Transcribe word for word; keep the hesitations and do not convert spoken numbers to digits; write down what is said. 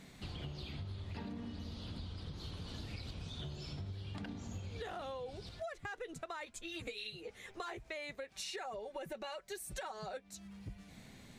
No! What happened to my T V? My favorite show was about to start.